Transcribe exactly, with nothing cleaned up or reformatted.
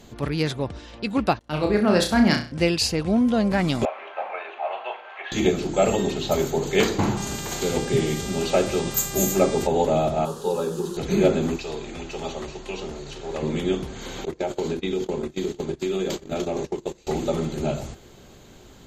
por riesgo y culpa al gobierno de España del segundo engaño. Sigue en su cargo, no se sabe por qué, pero que nos ha hecho un flaco favor a, a toda la industria mundial y mucho, y mucho más a nosotros en el sector aluminio, porque ha prometido, prometido, prometido y al final no ha resuelto absolutamente nada.